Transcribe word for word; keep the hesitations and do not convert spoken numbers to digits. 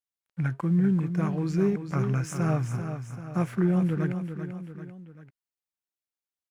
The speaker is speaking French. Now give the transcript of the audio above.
La commune est arrosée par la Save, affluent de la Grave.